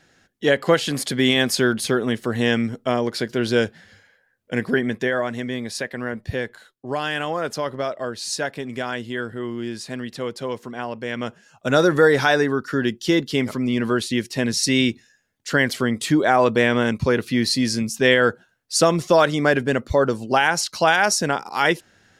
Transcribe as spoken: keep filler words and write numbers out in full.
Yeah, questions to be answered, certainly for him. Uh, looks like there's a an agreement there on him being a second-round pick. Ryan, I want to talk about our second guy here, who is Henry To'oTo'o from Alabama. Another very highly recruited kid, came yep. from the University of Tennessee, transferring to Alabama and played a few seasons there. Some thought he might have been a part of last class, and I, I